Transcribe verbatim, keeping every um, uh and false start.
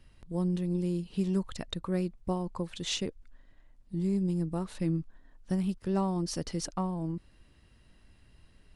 Wonderingly he looked at the great bulk of the ship, looming above him. Then he glanced at his arm.